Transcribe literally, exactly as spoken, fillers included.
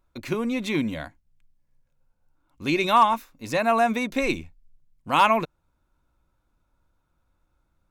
Acuna Junior Leading off is N L M V P, Ronald